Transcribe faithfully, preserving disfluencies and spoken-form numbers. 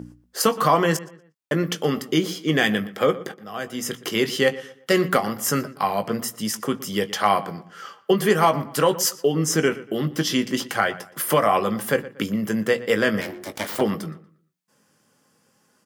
So kam es, Bernd und ich in einem Pub nahe dieser Kirche den ganzen Abend diskutiert haben. Und wir haben trotz unserer Unterschiedlichkeit vor allem verbindende Elemente gefunden.